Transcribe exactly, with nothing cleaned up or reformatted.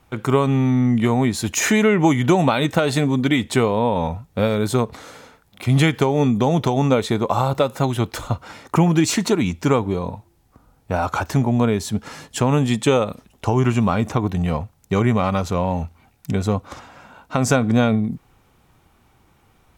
그런 경우 있어요. 추위를 뭐 유독 많이 타시는 분들이 있죠. 네, 그래서 굉장히 더운, 너무 더운 날씨에도 아, 따뜻하고 좋다. 그런 분들이 실제로 있더라고요. 야, 같은 공간에 있으면 저는 진짜 더위를 좀 많이 타거든요. 열이 많아서. 그래서 항상 그냥